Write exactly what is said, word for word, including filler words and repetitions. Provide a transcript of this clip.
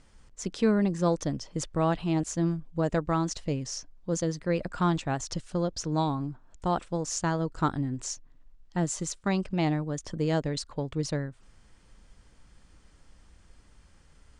Secure and exultant, his broad, handsome, weather-bronzed face was as great a contrast to Philip's long, thoughtful, sallow countenance as his frank manner was to the other's cold reserve.